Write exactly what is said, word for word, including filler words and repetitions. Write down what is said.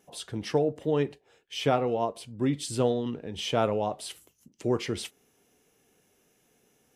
Control Point, Shadow Ops Breach Zone, and Shadow Ops Fortress